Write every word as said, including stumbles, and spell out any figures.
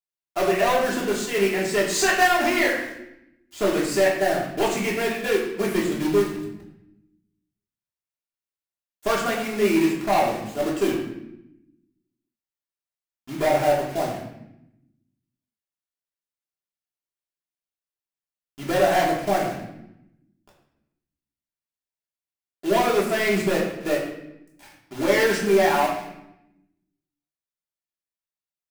of the elders of the city and said, sit down here. So they sat down. What's he getting ready to do? We fix to do business. First thing you need is problems. Number two, you got to have a plan. You better have a plan. One of the things that, that wears me out